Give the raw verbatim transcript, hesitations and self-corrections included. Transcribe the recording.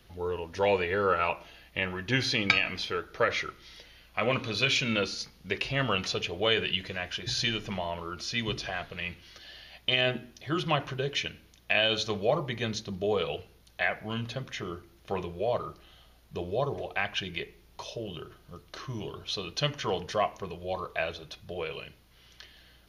where it'll draw the air out and reducing the atmospheric pressure. I want to position this the camera in such a way that you can actually see the thermometer and see what's happening. And here's my prediction. As the water begins to boil at room temperature for the water, the water will actually get colder or cooler. So the temperature will drop for the water as it's boiling.